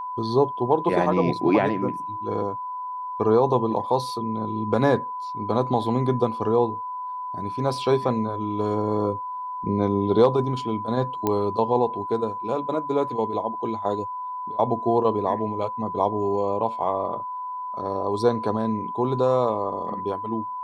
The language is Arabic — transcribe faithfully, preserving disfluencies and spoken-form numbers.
بالظبط. وبرضه في حاجة يعني مظلومة جدا ويعني في ال- في الرياضة بالأخص، إن البنات البنات مظلومين جدا في الرياضة. يعني في ناس شايفة إن ال إن الرياضة دي مش للبنات وده غلط وكده. لا، البنات دلوقتي بقوا بيلعبوا كل حاجة، بيلعبوا كورة، بيلعبوا ملاكمة، بيلعبوا رفع آه، أوزان كمان، كل ده بيعملوه.